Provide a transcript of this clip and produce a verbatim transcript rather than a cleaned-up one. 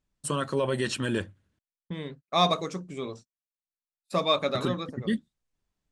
Sonra klaba geçmeli. Hmm. Aa bak o çok güzel olur. Sabaha kadar da Uyku orada takılır.